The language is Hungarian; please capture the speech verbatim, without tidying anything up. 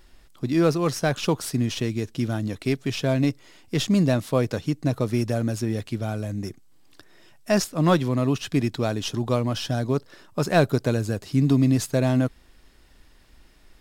hogy ő az ország sokszínűségét kívánja képviselni, és mindenfajta hitnek a védelmezője kíván lenni. Ezt a nagyvonalú spirituális rugalmasságot az elkötelezett hindu miniszterelnök